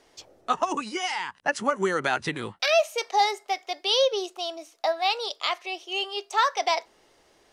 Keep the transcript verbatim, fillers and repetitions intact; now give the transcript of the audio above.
Oh, yeah! That's what we're about to do. I suppose that the baby's name is Eleni after hearing you talk about